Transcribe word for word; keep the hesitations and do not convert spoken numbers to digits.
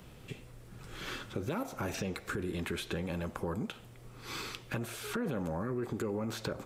So that's, I think, pretty interesting and important. And furthermore, we can go one step